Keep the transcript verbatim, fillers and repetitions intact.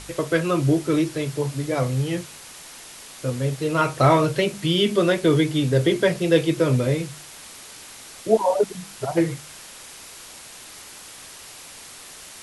para Pernambuco ali, tem Porto de Galinha. Também tem Natal, né? Tem Pipa, né? Que eu vi que é bem pertinho daqui também. Uma hora de viagem.